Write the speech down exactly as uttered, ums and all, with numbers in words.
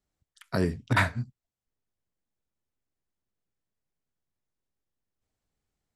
Ahí.